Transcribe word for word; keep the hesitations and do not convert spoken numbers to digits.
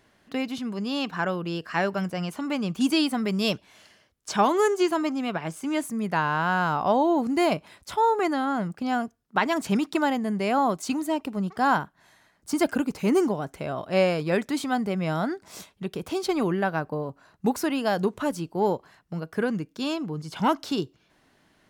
또 해주신 분이 바로 우리 가요광장의 선배님, 디제이 선배님, 정은지 선배님의 말씀이었습니다. 어우, 근데 처음에는 그냥 마냥 재밌기만 했는데요. 지금 생각해보니까 진짜 그렇게 되는 것 같아요. 예, 열두 시만 되면 이렇게 텐션이 올라가고 목소리가 높아지고 뭔가 그런 느낌, 뭔지 정확히